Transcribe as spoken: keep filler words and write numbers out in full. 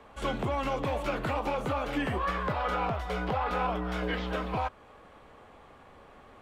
Zum Burnout auf der Kawasaki. Pala, Pala, ich bin